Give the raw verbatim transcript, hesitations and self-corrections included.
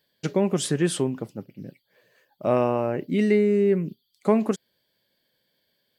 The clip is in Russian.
конкурсы рисунков, например. А, или конкурс